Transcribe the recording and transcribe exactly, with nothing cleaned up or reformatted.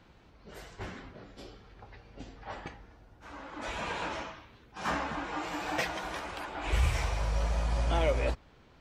Ahora voy a